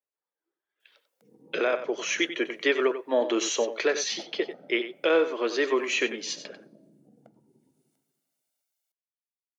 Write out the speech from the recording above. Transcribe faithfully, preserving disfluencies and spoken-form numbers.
La poursuite du développement de sons classiques et œuvres évolutionnistes.